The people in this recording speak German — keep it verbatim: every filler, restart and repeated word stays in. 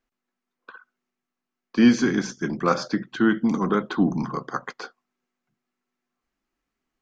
Diese ist in Plastiktüten oder Tuben verpackt.